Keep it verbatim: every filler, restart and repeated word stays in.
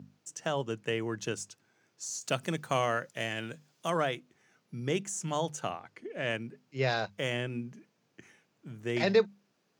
tell that they were just stuck in a car and, all right, make small talk. And yeah. And they... And it,